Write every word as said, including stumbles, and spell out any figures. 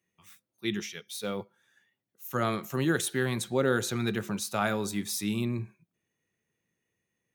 leadership. So from, from your experience, what are some of the different styles you've seen?